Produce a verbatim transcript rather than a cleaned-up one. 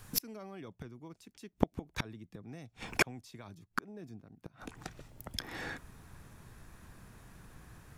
승강을 옆에 두고 칙칙폭폭 달리기 때문에 경치가 아주 끝내준답니다.